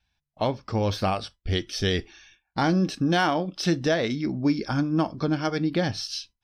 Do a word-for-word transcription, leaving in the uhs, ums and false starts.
Of course, that's Pixie. And now, today, we are not going to have any guests.